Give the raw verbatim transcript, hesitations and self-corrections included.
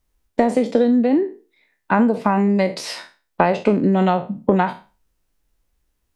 dass ich drin bin. Angefangen mit drei Stunden nur noch pro Nacht